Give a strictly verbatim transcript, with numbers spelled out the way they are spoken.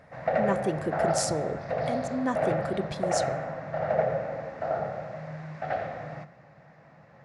Nothing could console, and nothing could appease her.